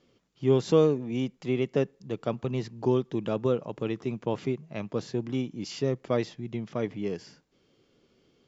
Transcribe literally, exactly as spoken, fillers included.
he also reiterated the company's goal to double operating profit and possibly its share price within five years